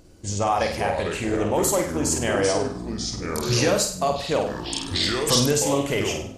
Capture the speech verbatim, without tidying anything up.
exotic happened here, the most likely scenario, just uphill from this location.